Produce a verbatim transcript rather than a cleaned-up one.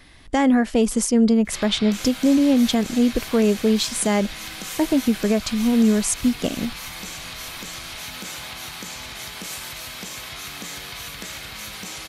Then her face assumed an expression of dignity, and gently but gravely she said, "I think you forget to whom you are speaking."